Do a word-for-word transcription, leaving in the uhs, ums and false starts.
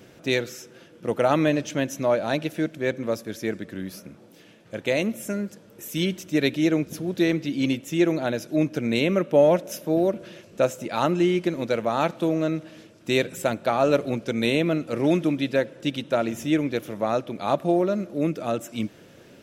des Programmmanagements neu eingeführt werden, was wir sehr begrüßen. Ergänzend sieht die Regierung zudem die Initiierung eines Unternehmerboards vor, das die Anliegen und Erwartungen der Sankt Galler Unternehmen rund um die Digitalisierung der Verwaltung abholen und als